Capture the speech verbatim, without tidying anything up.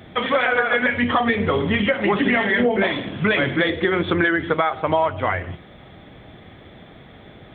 Let me come in though. You get me? Give me a warm up. Blake, Blake, give him some lyrics about some hard drive.